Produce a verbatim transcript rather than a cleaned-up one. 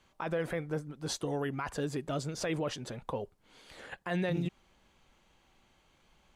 I don't think the, the story matters. It doesn't. Save Washington. Cool. And then... Mm.